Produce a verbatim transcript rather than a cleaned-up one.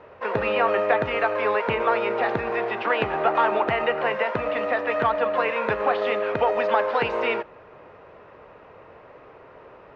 I'm infected, I feel it in my intestines, it's a dream, but I won't end a clandestine contestant contemplating the question, what was my place in?